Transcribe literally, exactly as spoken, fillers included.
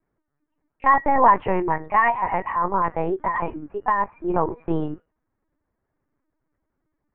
家姐話聚民街係喺跑馬地，但係唔知巴士路線。